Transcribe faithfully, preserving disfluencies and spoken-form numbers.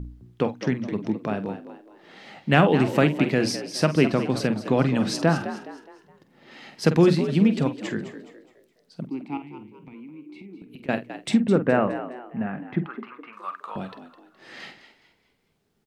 Doctrine of the Book Bible. Now only fight because sample toko sem gori no staff. Suppose Yumi talk true. Sample by Yumi too. You got two plebel, nah, two predicting on God.